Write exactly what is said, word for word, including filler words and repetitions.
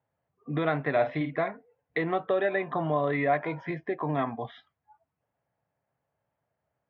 Durante la cita, es notoria la incomodidad que existe con ambos.